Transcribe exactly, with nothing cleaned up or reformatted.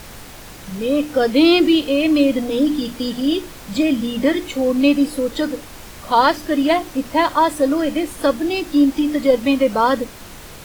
में कदें बी एह् मेद नेईं कीती ही जे लीडर छोड़ने दी सोचग, खास करियै इत्थै हासल होए दे सभनें कीमती तजरबें दे बाद।